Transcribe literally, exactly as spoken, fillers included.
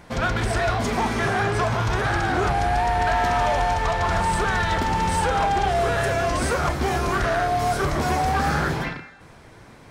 Let me see those fucking hands up in the air! Now, I wanna see Simple Red, Simple Red, Simple Red!